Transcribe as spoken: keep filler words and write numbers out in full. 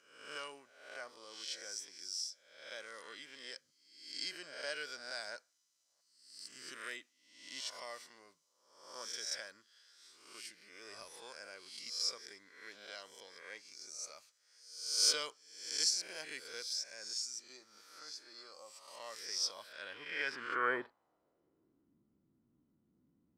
know down below what you guys think is better, or even even better than that. You could rate each car from a one to ten, which would be really helpful, and I would keep something written down with all the rankings and stuff. So, this has been Accurate Clips, and this has been the first video of Car Face Off, and I hope you guys enjoyed.